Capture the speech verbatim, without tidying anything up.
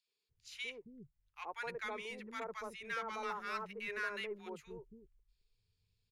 छी, अपन कमीज पर पसीना वाला हाथ एना नहीं पोछू।